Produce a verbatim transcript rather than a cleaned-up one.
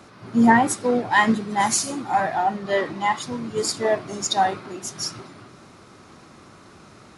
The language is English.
The high school and gymnasium are on the National Register of Historic Places.